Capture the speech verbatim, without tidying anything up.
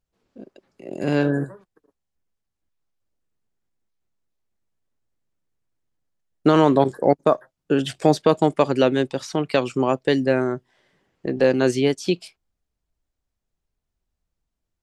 Euh, non, non, donc on par- je pense pas qu'on parle de la même personne car je me rappelle d'un d'un Asiatique.